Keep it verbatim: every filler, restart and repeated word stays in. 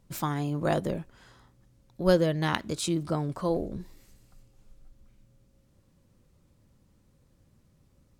find whether whether or not that you've gone cold.